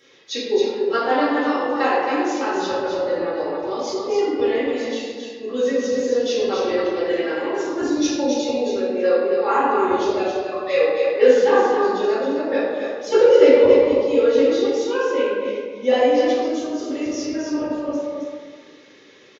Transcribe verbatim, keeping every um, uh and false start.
Tipo, batalha naval. Cara, quem não sabe jogar xadrez naval? Nosso tempo, né? Que a gente, inclusive, se você não tinha um tabuleiro de batalha naval, você fazia uns pontinhos no quadro e jogava de papel. Exato, a gente jogava de papel. Só que eu sei como que hoje a gente não se fazem. E aí a gente conversando sobre isso, e a pessoa falou assim,